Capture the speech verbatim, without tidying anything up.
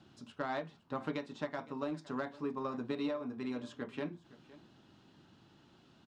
subscribed. Don't forget to check out the links directly below the video in the video description.